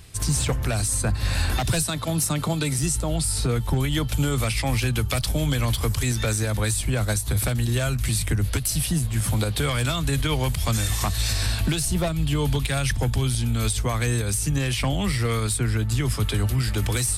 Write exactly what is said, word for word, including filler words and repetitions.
sur place. Après cinquante-cinq ans d'existence, Courillot Pneus va changer de patron, mais l'entreprise basée à Bressuire reste familiale puisque le petit-fils du fondateur est l'un des deux repreneurs. Le Civam du Haut-Bocage propose une soirée ciné-échange ce jeudi au Fauteuil Rouge de Bressuire.